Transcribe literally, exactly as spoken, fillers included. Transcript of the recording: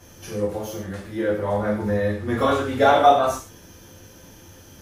Ce lo possono capire, però a me come, come cosa di garba abbastanza